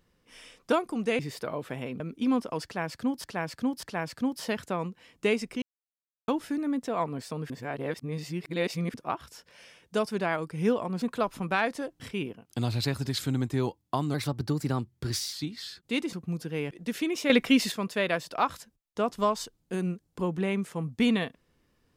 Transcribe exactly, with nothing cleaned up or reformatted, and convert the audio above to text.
Dan komt deze eroverheen. Iemand als Klaas Knots, Klaas Knots, Klaas Knots zegt dan... Deze crisis is zo fundamenteel anders dan de in acht... dat we daar ook heel anders een klap van buiten geren. En als hij zegt het is fundamenteel anders, wat bedoelt hij dan precies? Dit is op moeten reageren. De financiële crisis van tweeduizend acht, dat was een probleem van binnen